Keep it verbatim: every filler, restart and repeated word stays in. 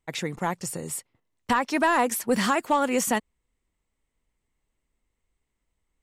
manufacturing practices. Pack your bags with high-quality essentials.